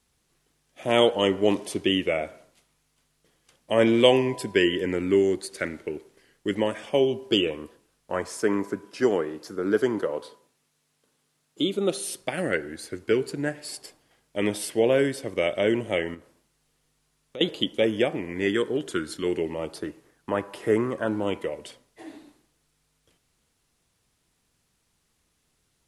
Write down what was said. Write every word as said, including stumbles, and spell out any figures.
How I want to be there. I long to be in the Lord's temple. With my whole being, I sing for joy to the living God. Even the sparrows have built a nest, and the swallows have their own home. They keep their young near your altars, Lord Almighty, my King and my God.